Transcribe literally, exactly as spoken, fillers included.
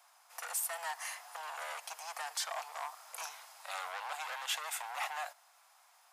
السنة الجديدة إن شاء الله إيه؟ آه والله أنا شايف إن إحنا